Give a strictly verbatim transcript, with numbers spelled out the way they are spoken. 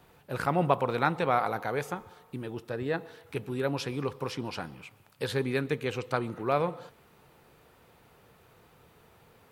El jamón va por delante, va a la cabeza y me gustaría que pudiéramos seguir los próximos años. Es evidente que eso está vinculado